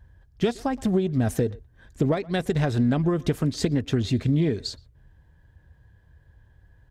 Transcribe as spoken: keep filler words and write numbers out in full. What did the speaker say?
Just like the read method, the write method has a number of different signatures you can use.